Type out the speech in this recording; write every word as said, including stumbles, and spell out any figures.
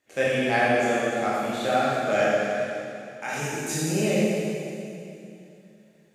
that he had his own coffee shop, but I, to me,